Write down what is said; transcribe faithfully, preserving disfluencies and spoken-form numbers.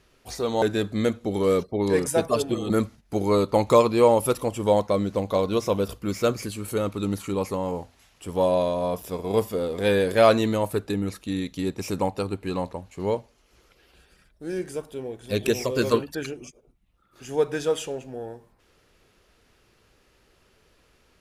forcément aider même pour, euh, pour euh, tes tâches de- Exactement. même pour euh, ton cardio en fait quand tu vas entamer ton cardio ça va être plus simple si tu fais un peu de musculation avant. Tu vas faire, refaire- ré- réanimer en fait tes muscles qui, qui étaient sédentaires depuis longtemps, tu vois. Oui, exactement, Et quels exactement. sont La, tes la ob- vérité, je, je- je vois déjà le changement, hein.